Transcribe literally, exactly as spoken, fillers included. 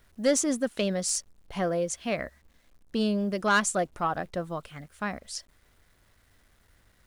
This is the famous Pele's hair, being the glass-like product of volcanic fires.